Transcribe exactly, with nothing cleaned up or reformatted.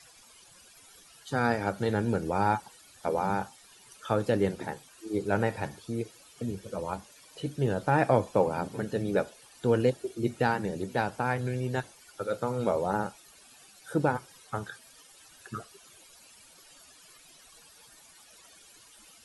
ใช่ครับในนั้นเหมือนว่าแต่ว่าเขาจะเรียนแผนที่แล้วในแผนที่ก็มีแบบว่าทิศเหนือใต้ออกตกอะครับมันจะมีแบบตัวเลขลิบดาเหนือลิบดาใต้นู่นนี่นั่นแล้วก็ต้องแบบว่าคือบางบาง